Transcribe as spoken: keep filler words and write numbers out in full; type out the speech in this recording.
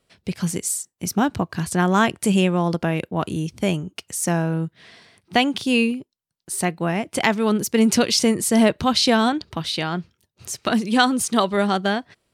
because it's it's my podcast and I like to hear all about what you think. So thank you, segue, to everyone that's been in touch since uh, Posh Yarn, Posh Yarn, Yarn Snob rather.